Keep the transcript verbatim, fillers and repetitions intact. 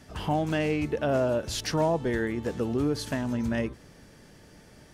homemade uh, strawberry that the Lewis family make.